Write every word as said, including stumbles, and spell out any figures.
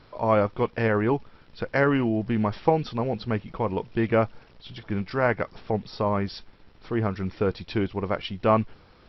I, I've got Arial. So Arial will be my font, and I want to make it quite a lot bigger. So just going to drag up the font size. three hundred thirty-two is what I've actually done.